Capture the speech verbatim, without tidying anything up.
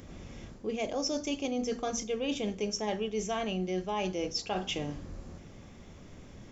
We had also taken into consideration things like redesigning the viaduct structure.